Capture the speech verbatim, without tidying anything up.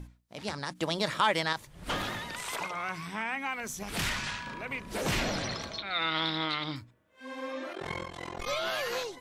Maybe I'm not doing it hard enough. Uh, hang on a second. Let me just... Uh...